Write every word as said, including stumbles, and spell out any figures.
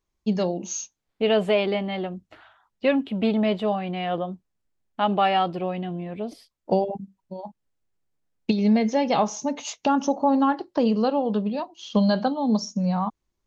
İyi de olur. Biraz eğlenelim. Diyorum ki bilmece oynayalım. Hem bayağıdır oynamıyoruz. O bilmece ya aslında küçükken çok oynardık da yıllar oldu biliyor musun? Neden olmasın ya?